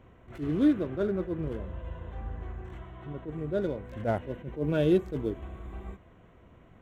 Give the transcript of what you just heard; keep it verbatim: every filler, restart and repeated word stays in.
И вы там дали накладную вам? Накладную дали вам? Да. У вас накладная есть с собой?